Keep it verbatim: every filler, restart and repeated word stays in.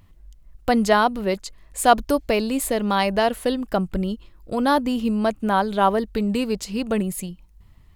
ਪੰਜਾਬ ਵਿਚ ਸਭ ਤੋਂ ਪਹਿਲੀ ਸਰਮਾਏਦਾਰ ਫ਼ਿਲਮ ਕੰਪਨੀ ਉਹਨਾਂ ਦੀ ਹਿੰਮਤ ਨਾਲ ਰਾਵਲਪਿੰਡੀ ਵਿਚ ਹੀ ਬਣੀ ਸੀ.